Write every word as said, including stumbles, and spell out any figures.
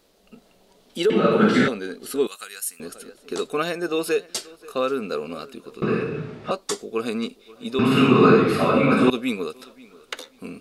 色が違うんですごい分かりやすいんですけど、この辺でどうせ変わるんだろうなということで、パッとここら辺に移動するのが今ちょうどビンゴだった。うん、